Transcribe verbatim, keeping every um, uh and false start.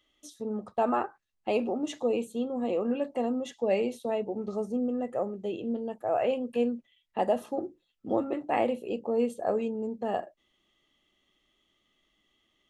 في المجتمع هيبقوا مش كويسين وهيقولوا لك كلام مش كويس وهيبقوا متغاظين منك او متضايقين منك او ايا كان هدفهم. المهم انت عارف ايه كويس قوي ان انت